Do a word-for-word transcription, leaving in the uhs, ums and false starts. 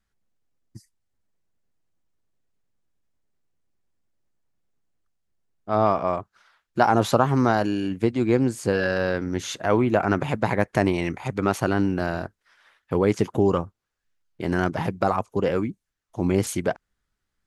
اه اه. لا انا بصراحه ما الفيديو جيمز آه، مش قوي. لا انا بحب حاجات تانية، يعني بحب مثلا آه، هوايه الكوره. يعني انا بحب العب كوره قوي، خماسي بقى،